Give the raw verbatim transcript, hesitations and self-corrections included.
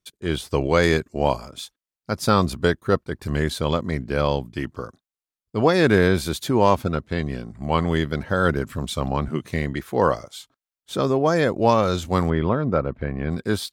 is the way it was. That sounds a bit cryptic to me, so let me delve deeper. The way it is is too often opinion, one we've inherited from someone who came before us. So the way it was when we learned that opinion is